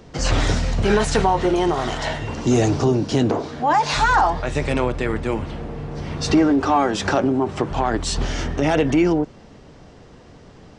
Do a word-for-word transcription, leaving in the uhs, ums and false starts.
They must have all been in on it. Yeah, including Kendall. What? How? I think I know what they were doing. Stealing cars, cutting them up for parts. They had a deal with...